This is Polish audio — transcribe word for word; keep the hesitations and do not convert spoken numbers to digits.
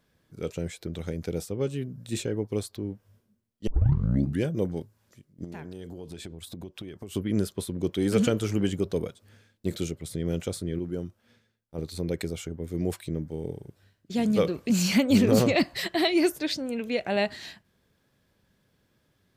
Zacząłem się tym trochę interesować i dzisiaj po prostu ja lubię, no bo tak. nie, nie głodzę się, po prostu gotuję, po prostu w inny sposób gotuję i mhm. zacząłem też lubić gotować. Niektórzy po prostu nie mają czasu, nie lubią, ale to są takie zawsze chyba wymówki, no bo... Ja nie, za... ja nie no. lubię, ja strasznie nie lubię, ale